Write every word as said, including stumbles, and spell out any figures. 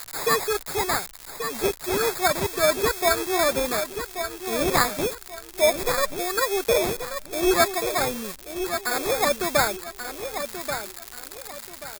শেষ হচ্ছে না, যে কেউ ঘরে দরজা বন্ধ হবে না। এর আগে কখনো কোনো হোটেল এই রকম হয়নি। আমি হতবাক, আমি হতবাক, আমি হতবাক।